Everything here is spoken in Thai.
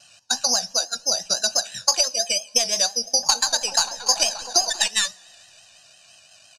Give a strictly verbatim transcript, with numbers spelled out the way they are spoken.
สวยสวยก็สวยสวยก็สวยโอเคโอเคโอเคเดี๋ยวเดี๋ยวเดี๋ยวครูครูขอตั้งสติก่อนโอเคเพื่อประสานงาน